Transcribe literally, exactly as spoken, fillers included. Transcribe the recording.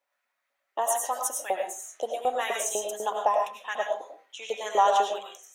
As a consequence, the newer magazines are not back compatible due to their larger width.